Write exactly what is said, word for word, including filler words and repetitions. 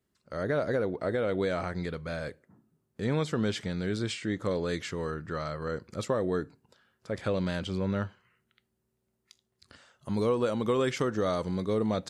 I got I got I got a way out how I can get it back. Anyone's from Michigan, there's this street called Lakeshore Drive, right? That's where I work. It's like hella mansions on there. I'm gonna go to I'm gonna go to Lakeshore Drive. I'm gonna go to my